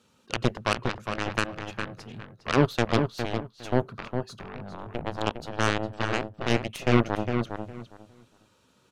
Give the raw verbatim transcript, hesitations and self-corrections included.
I did the Bike Friday event with charity. I also want to talk about my story now. I think there's a lot to learn, maybe children.